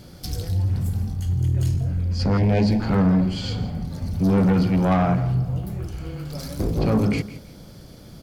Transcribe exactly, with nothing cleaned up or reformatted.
Sign as it comes, live as we lie, tell the truth.